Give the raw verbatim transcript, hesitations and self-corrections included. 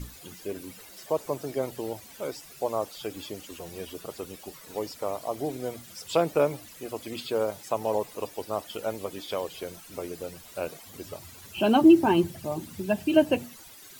Serwik. Skład kontyngentu to jest ponad sześćdziesięciu żołnierzy, pracowników wojska, a głównym sprzętem jest oczywiście samolot rozpoznawczy M dwadzieścia osiem B jeden R. Szanowni Państwo, za chwilę